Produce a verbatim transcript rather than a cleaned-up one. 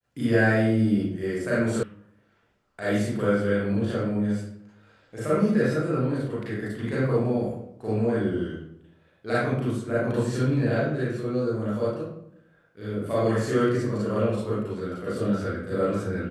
Y ahí eh, está el museo. Ahí sí puedes ver muchas momias. Están muy interesantes las momias porque te explican cómo, cómo el, la, compos- la composición mineral del suelo de Guanajuato eh, favoreció el que se conservaran los cuerpos de las personas al enterrarlas en el